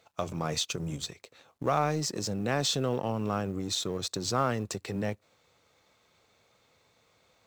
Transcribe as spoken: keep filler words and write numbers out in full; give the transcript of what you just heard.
of Maestro Music. Rise is a national online resource designed to connect